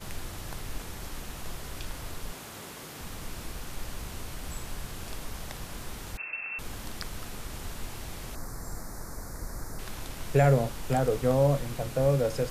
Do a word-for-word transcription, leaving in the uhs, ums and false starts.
Claro, claro, yo encantado de hacer